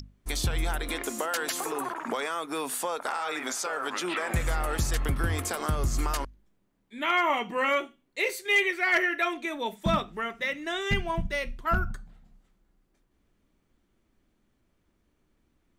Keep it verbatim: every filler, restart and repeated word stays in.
Can show you how to get the birds flu. Boy, I don't give a fuck, I'll even serve a Jew. That nigga out here sipping green, telling us his mom. Nah, bro. It's niggas out here don't give a fuck, bro. If that none want that perk,